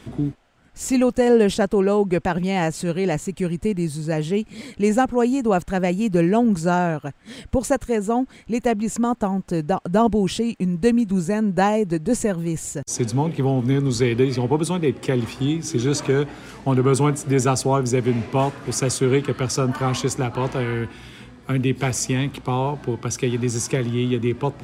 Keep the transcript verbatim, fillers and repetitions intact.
Si l'hôtel Château-Laugue parvient à assurer la sécurité des usagers, les employés doivent travailler de longues heures. Pour cette raison, l'établissement tente d'embaucher une demi-douzaine d'aides de service. C'est du monde qui vont venir nous aider. Ils n'ont pas besoin d'être qualifiés. C'est juste qu'on a besoin de se désasseoir vis-à-vis d'une porte pour s'assurer que personne ne franchisse la porte à un, un des patients qui part pour, parce qu'il y a des escaliers, il y a des portes